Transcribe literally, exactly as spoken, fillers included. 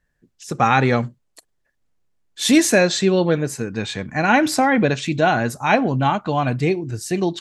Sabadio. She says she will win this edition. And I'm sorry, but if she does, I will not go on a date with a single